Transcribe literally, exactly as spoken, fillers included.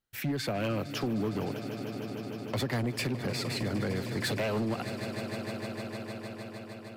Fire sejre og to uafgjort. Og så kan han ikke tilpasse sig, siger han bagefter. Så der er jo nu